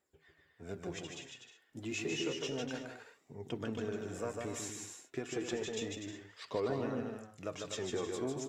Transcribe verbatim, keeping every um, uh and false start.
wypuścić. Dzisiejszy odcinek to będzie zapis pierwszej części szkolenia dla przedsiębiorców.